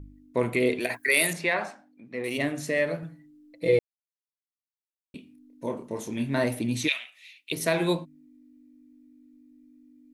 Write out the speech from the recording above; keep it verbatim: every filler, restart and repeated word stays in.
Porque las creencias deberían ser, eh, por, por su misma definición, es algo